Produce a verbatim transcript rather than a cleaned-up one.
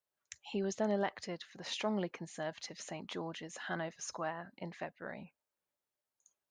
He was then elected for the strongly Conservative Saint George's, Hanover Square, in February.